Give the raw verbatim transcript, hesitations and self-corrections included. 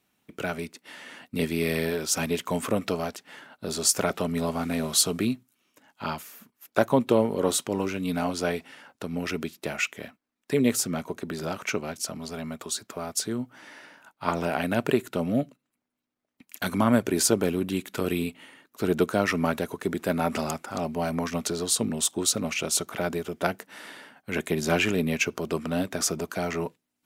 pripraviť, nevie sa hneď konfrontovať so stratou milovanej osoby a v, v takomto rozpoložení naozaj to môže byť ťažké. Tým nechceme ako keby zľahčovať samozrejme tú situáciu, ale aj napriek tomu, ak máme pri sebe ľudí, ktorí, ktorí dokážu mať ako keby ten nadhľad, alebo aj možno cez osobnú skúsenosť, častokrát je to tak, že keď zažili niečo podobné, tak sa dokážu